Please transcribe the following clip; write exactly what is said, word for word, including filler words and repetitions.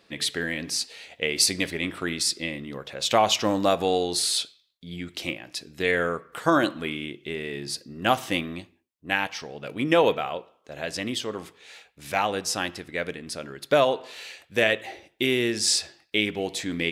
experience a significant increase in your testosterone levels. You can't. There currently is nothing natural that we know about that has any sort of valid scientific evidence under its belt that is able to make